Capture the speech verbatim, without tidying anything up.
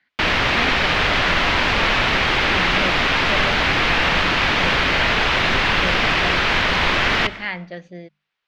看就是